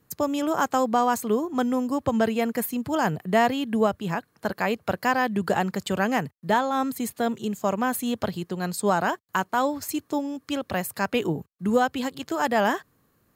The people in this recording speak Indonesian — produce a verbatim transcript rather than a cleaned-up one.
Pemilu atau Bawaslu menunggu pemberian kesimpulan dari dua pihak terkait perkara dugaan kecurangan dalam sistem informasi perhitungan suara atau situng Pilpres K P U. Dua pihak itu adalah